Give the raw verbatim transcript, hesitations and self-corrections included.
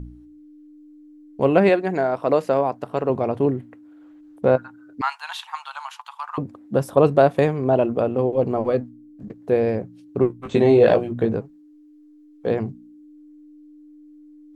والله يا ابني احنا خلاص اهو على التخرج على طول. فما عندناش الحمد لله مشروع تخرج، بس خلاص بقى فاهم ملل بقى اللي هو المواد بت- روتينية قوي وكده. فاهم.